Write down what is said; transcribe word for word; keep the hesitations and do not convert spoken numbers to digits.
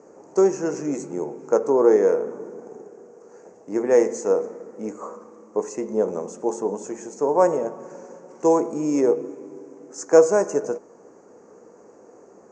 той же жизнью, которая является их повседневным способом существования, то и сказать это